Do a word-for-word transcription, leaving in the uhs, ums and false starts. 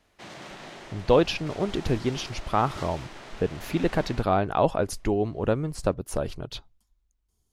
Im deutschen und italienischen Sprachraum werden viele Kathedralen auch als Dom oder Münster bezeichnet.